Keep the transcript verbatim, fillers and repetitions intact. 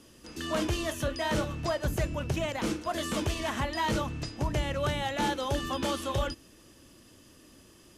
Buen día, soldado, puedo ser cualquiera, por eso miras al lado, un héroe al lado, un famoso golpe.